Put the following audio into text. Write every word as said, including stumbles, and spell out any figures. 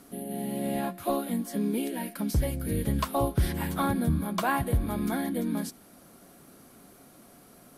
Important to me like I'm sacred and whole. I honor my body, my mind, and my